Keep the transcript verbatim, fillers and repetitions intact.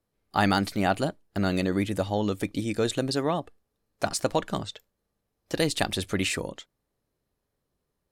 I'm Anthony Adler, and I'm going to read you the whole of Victor Hugo's Les Miserables. That's the podcast. Today's chapter is pretty short.